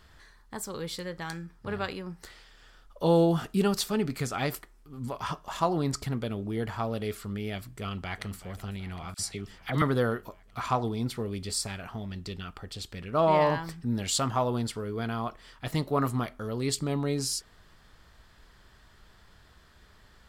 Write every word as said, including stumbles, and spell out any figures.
That's what we should have done. What yeah. about you? Oh, you know, it's funny because I've Halloween's kind of been a weird holiday for me. I've gone back and forth on it. You know, obviously, I remember there are Halloweens where we just sat at home and did not participate at all. Yeah. And there's some Halloweens where we went out. I think one of my earliest memories